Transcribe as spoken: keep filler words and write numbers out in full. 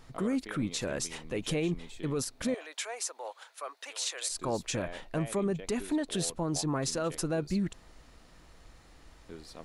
great creatures. They came, it was clearly traceable from picture sculpture and from a definite response in myself to their beauty.